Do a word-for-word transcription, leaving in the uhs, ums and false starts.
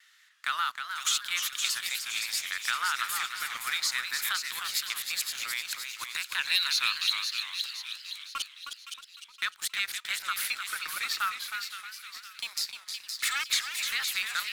Καλά, που σκέφτηκες αυτή τη λύση, καλά, να φύγουμε νωρίς, ε, δεν θα το έχει σκεφτεί στη ζωή του ποτέ κανένας άλλος. Που σκέφτηκες να φύγουμε νωρίς, ποιο έξυπνη ιδέα θα ήταν